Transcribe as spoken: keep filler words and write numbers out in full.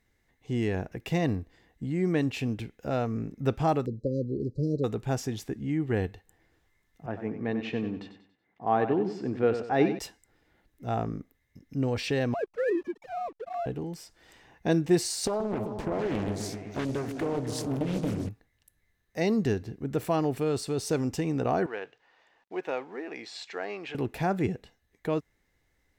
here. Ken, you mentioned um, the part of the Bible, the part of the passage that you read, I think mentioned idols in verse eight, um, nor share my idols. And this song of praise and of God's leading ended with the final verse, verse seventeen, that I read, with a really strange little caveat. God